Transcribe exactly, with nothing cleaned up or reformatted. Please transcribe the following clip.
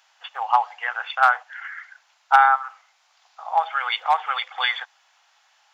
still hold together. So um, I was really, I was really pleased.